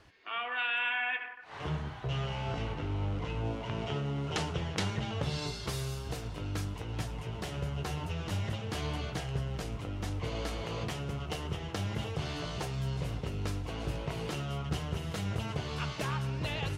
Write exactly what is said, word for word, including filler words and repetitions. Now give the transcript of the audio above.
All right. I've got an